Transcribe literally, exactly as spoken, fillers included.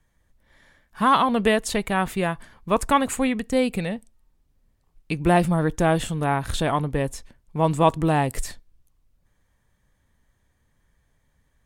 Ha Annabeth, zei Cavia, wat kan ik voor je betekenen? Ik blijf maar weer thuis vandaag, zei Annabeth, want wat blijkt?